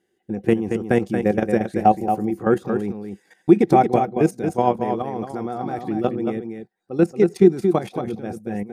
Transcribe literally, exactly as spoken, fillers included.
an opinion. So thank you. That, that's actually helpful for me personally. We could talk about this all day long because I'm, I'm actually loving it. But let's get to this question of the best thing.